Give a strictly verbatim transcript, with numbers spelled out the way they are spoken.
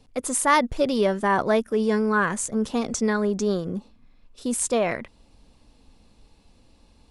It's a sad pity of that likely young lass in Cantonelly Dean. He stared.